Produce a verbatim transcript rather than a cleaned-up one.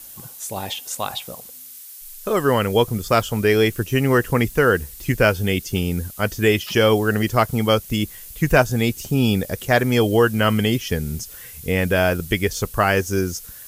slash slash film. Hello everyone and welcome to Slash Film Daily for January twenty-third, twenty eighteen. On today's show we're going to be talking about the two thousand eighteen Academy Award nominations and uh, the biggest surprises